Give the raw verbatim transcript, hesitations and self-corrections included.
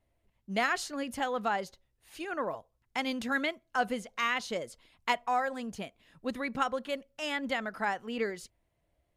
nationally televised funeral and interment of his ashes at Arlington with Republican and Democrat leaders.